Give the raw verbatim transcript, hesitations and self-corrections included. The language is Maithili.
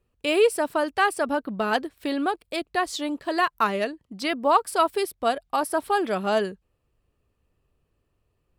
एहि सफलतासभक बाद फिल्मक एकटा शृंखला आयल जे बॉक्स ऑफिस पर असफल रहल।